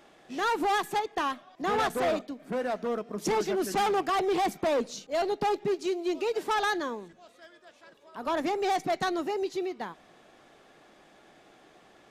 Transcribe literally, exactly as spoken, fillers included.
Não vou aceitar. Não vereadora, aceito. Vereadora, professora. Seja no seu lugar e me respeite. Eu não estou impedindo ninguém de falar, não. Agora vem me respeitar, não vem me intimidar.